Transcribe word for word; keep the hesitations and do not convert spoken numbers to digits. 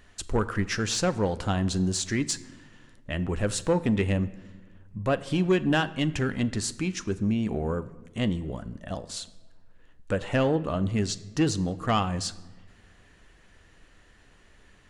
this poor creature several times in the streets, and would have spoken to him, but he would not enter into speech with me or any one else, but held on his dismal cries.